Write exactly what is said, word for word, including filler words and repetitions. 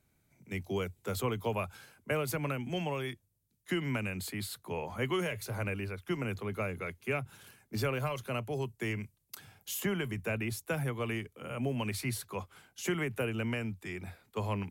Niin kuin, että se oli kova. Meillä oli semmoinen, mummolla oli kymmenen siskoa, ei kun yhdeksän hänen lisäksi, kymmenen oli kaiken kaikkiaan. Niin se oli hauskana, puhuttiin Sylvitädistä, joka oli äh, mummoni sisko. Sylvitädille mentiin tuohon